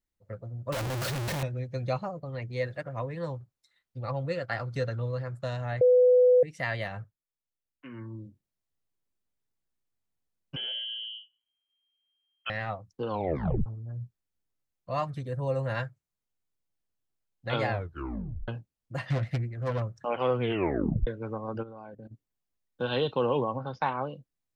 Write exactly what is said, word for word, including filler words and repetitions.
Có lần nuôi con chó con này kia rất là phổ biến luôn, nhưng mà ông không biết là tại ông chưa từng nuôi con hamster thôi, biết sao giờ. Ừ. Nào. Ủa ông chưa chịu thua luôn hả? Nãy giờ chịu thua luôn. Thôi thôi nghỉ. Được rồi, được rồi. Tôi thấy câu đố của ông nó sao sao ấy.